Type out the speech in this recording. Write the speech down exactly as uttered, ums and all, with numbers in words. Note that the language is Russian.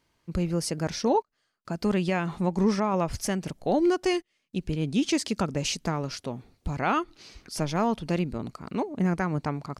Появился горшок, который я выгружала в центр комнаты и периодически, когда считала, что пора, сажала туда ребенка. Ну, иногда мы там как-то